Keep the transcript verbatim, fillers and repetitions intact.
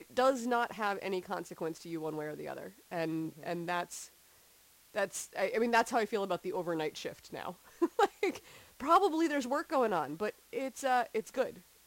does not have any consequence to you one way or the other. And mm-hmm. and that's, that's I, I mean, that's how I feel about the overnight shift now. Like, probably there's work going on, but it's uh it's good.